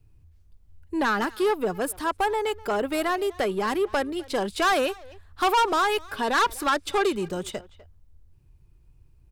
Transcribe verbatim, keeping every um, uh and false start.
નાણાકીય વ્યવસ્થાપન અને કરવેરાની તૈયારી પરની ચર્ચાએ હવામાં એક ખરાબ સ્વાદ છોડી દીધો છે.